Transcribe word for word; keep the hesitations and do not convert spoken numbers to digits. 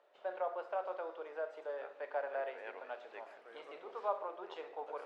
pentru a păstra toate autorizațiile pe care le are Institutul în acest moment. Institutul va produce în conformitate